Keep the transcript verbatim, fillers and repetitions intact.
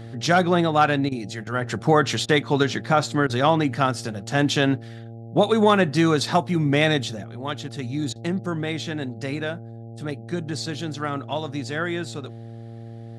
You're juggling a lot of needs. Your direct reports, your stakeholders, your customers, they all need constant attention. What we want to do is help you manage that. We want you to use information and data to make good decisions around all of these areas so that